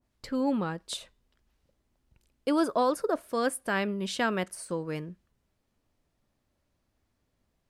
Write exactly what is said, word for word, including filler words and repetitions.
Too much. It was also the first time Nisha met Sovin.